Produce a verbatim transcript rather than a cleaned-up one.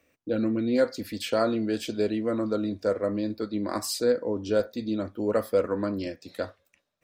Le anomalie artificiali invece derivano dall'interramento di masse o oggetti di natura ferromagnetica.